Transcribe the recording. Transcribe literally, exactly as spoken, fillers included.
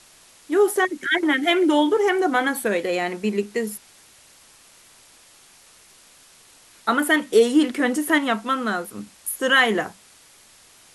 Yo sen aynen hem doldur hem de bana söyle yani birlikte. Ama sen E'yi ilk önce sen yapman lazım. Sırayla.